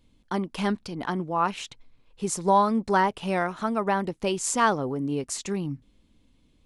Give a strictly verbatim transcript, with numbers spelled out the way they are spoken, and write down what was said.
Unkempt and unwashed, his long black hair hung around a face sallow in the extreme.